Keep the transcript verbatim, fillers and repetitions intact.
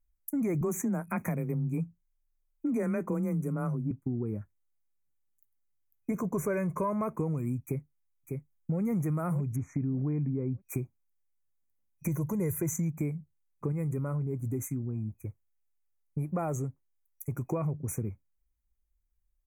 M ga-egosi na akarịrị m gị. M ga-eme ka onye njem ahụ yipụ uwe ya. Ikuku fere nke ọma ka o nwere ike, ma onye njem ahụ jisiri uwe elu ya ike. Ikuku na-efesi ike ka onye njem ahụ na-ejidesi uwe ya ike. N'ikpeazụ, ikuku ahụ kwụsịrị.